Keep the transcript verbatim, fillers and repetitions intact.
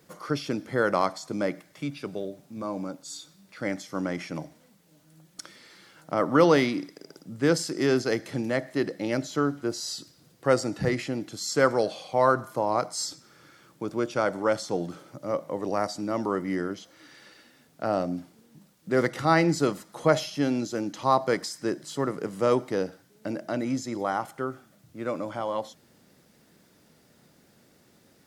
a Christian paradox to make teachable moments transformational. Uh, really, this is a connected answer, this presentation, to several hard thoughts with which I've wrestled uh, over the last number of years. Um, they're the kinds of questions and topics that sort of evoke a, an uneasy laughter. You don't know how else.